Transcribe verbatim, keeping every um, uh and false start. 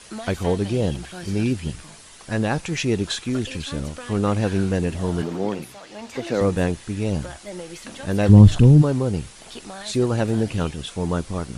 I called again in the evening, and after she had excused herself for not having been at home in the morning, the faro bank began, and I lost all my money, still having the Countess for my partner.